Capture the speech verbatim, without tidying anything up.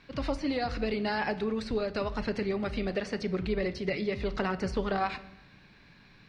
بتفاصيل أخبارنا، الدروس توقفت اليوم في مدرسة بورقيبة الابتدائية في القلعة الصغرى